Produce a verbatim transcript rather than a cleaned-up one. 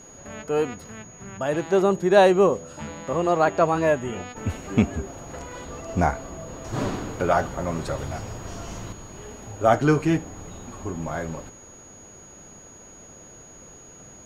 তো বাইরেতে যখন ফিরে আইব তখন ওর রাগটা ভাঙাইয়া দিই। না, রাগ ভাঙানো যাবে না। রাগলে ওকে ওর মায়ের মতো।